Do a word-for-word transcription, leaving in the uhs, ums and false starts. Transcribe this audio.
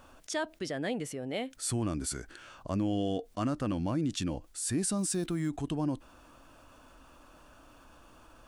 チャップじゃないんですよね。そうなんです。あのあなたの毎日の生産性という言葉の